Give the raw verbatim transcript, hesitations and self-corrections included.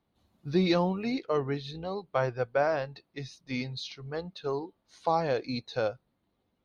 The only original by the band is the instrumental "Fire Eater".